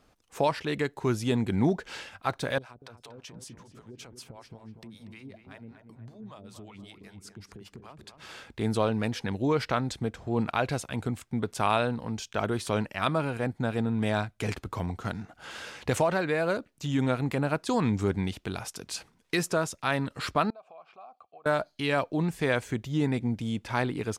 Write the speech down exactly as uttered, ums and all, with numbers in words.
Vorschläge kursieren genug. Aktuell hat das Deutsche Institut für Wirtschaftsforschung D I W einen Boomer-Soli ins Gespräch gebracht. Den sollen Menschen im Ruhestand mit hohen Alterseinkünften bezahlen und dadurch sollen ärmere Rentnerinnen mehr Geld bekommen können. Der Vorteil wäre, die jüngeren Generationen würden nicht belastet. Ist das ein spannender Vorschlag oder eher unfair für diejenigen, die Teile ihres